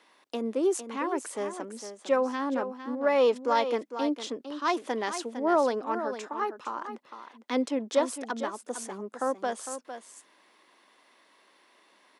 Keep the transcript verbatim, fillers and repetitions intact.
In these In paroxysms, these paroxysms Johanna, Johanna raved like an like ancient an pythoness whirling on her tripod, her tripod and to just and to about just the same about purpose. The same purpose.